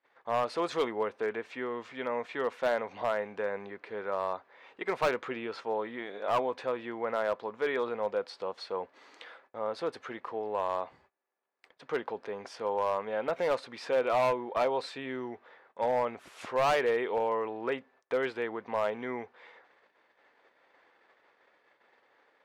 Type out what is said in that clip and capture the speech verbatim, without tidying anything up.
Uh, so it's really worth it. If you're, you know, if you're a fan of mine, then you could, uh, you can find it pretty useful. You, I will tell you when I upload videos and all that stuff. So, uh, so it's a pretty cool, uh, it's a pretty cool thing. So, um, yeah, nothing else to be said. I'll, I will see you on Friday or late Thursday with my new